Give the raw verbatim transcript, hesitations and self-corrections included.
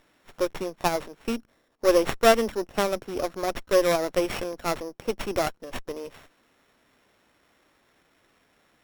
thirteen thousand feet, where they spread into a canopy of much greater elevation, causing pitchy darkness beneath.